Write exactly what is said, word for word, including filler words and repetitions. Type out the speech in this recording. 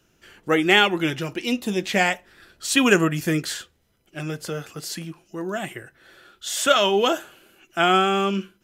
Right now, we're going to jump into the chat, see what everybody thinks, and let's uh, let's see where we're at here. So, um,